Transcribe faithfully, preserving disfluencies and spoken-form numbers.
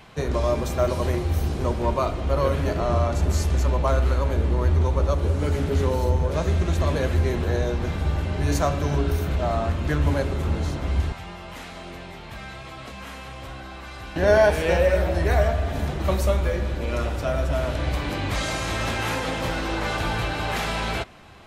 Eh, baka mas lalo kami, you know, bumaba. Pero uh, since nasa baba na talaga kami, we're going to go back up. So, nothing to lose na kami every game. And we just have to uh, build momentum for this. Yes, yeah, definitely. Yeah, yeah. Come Sunday. Yeah, sana, sana.